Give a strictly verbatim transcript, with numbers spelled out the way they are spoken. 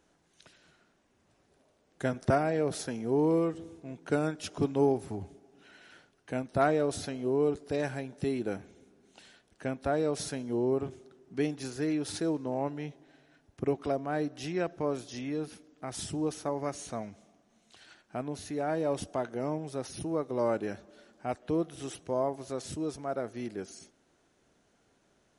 Cantai ao Senhor um cântico novo. Cantai ao Senhor, terra inteira. Cantai ao Senhor, bendizei o seu nome, proclamai dia após dia a sua salvação. Anunciai aos pagãos a sua glória, a todos os povos as suas maravilhas.